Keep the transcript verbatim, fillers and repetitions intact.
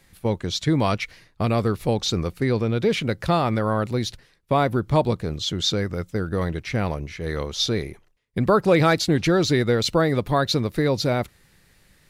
focus too much on other folks in the field. In addition to Khan, there are at least five Republicans who say that they're going to challenge A O C. In Berkeley Heights, New Jersey, they're spraying the parks and the fields after